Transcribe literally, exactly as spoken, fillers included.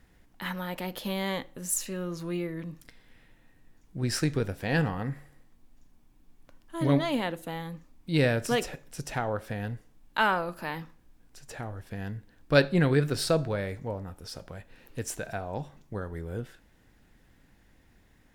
I'm like, I can't. This feels weird. We sleep with a fan on. I didn't when, know you had a fan. Yeah, it's, like, a t- it's a tower fan. Oh, okay. It's a tower fan. But, you know, we have the subway. Well, not the subway. It's the L where we live.